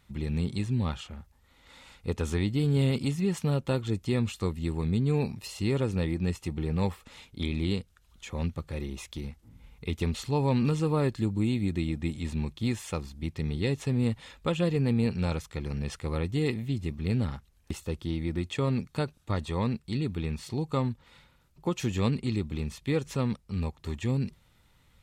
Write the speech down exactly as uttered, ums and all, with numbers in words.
блины из Маша. Это заведение известно также тем, что в его меню все разновидности блинов или чон по-корейски. Этим словом называют любые виды еды из муки со взбитыми яйцами, пожаренными на раскаленной сковороде в виде блина. Есть такие виды чон, как паджон или блин с луком, кочуджон или блин с перцем, ноктуджон